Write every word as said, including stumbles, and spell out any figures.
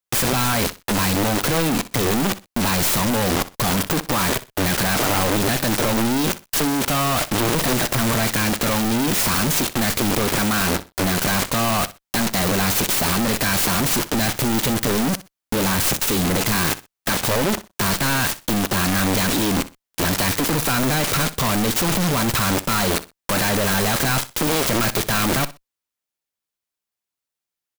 สไลด์บ่ายโมงครึ่งถึงบ่ายสองโมงของทุกวันนะครับเรามีนัดกันตรงนี้ซึ่งก็อยู่ด้วยกันกับทางรายการตรงนี้สามสิบนาทีโดยประมาณนะครับก็ตั้งแต่เวลา สิบสามนาฬิกาสามสิบนาทีจนถึงเวลา สิบสี่นาฬิกากับผมตาตาอินตานามยางอินหลังจากที่ผู้ฟังได้พักผ่อนในช่วงที่วันผ่านไปก็ได้เวลาแล้วครับที่จะมาติดตามรับ